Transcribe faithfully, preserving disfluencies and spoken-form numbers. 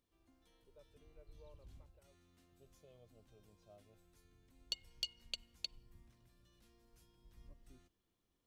Good afternoon everyone, I'm back out. Dit uh, was wat we willen zeggen.